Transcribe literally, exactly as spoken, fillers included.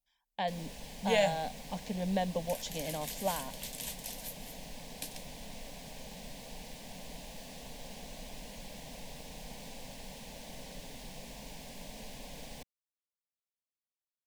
And yeah. uh, I can remember watching it in our flat.